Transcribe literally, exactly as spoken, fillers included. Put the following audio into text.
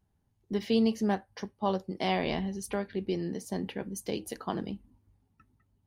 The Phoenix metropolitan area has historically been the center of the state's economy.